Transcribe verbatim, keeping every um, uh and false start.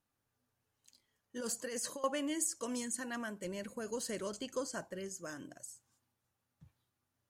Los tres jóvenes comienzan a mantener juegos eróticos a tres bandas.